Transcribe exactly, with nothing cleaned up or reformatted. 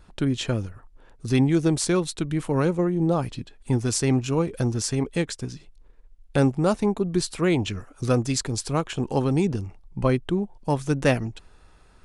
to each other. They knew themselves to be forever united in the same joy and the same ecstasy. And nothing could be stranger than this construction of an Eden by two of the damned.